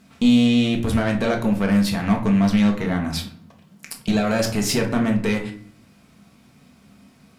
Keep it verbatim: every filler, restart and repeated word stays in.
y pues me aventé a la conferencia, ¿no? Con más miedo que ganas. Y la verdad es que ciertamente